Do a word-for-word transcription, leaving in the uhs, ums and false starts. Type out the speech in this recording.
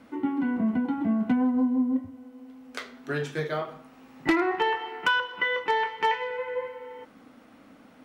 Bridge pickup.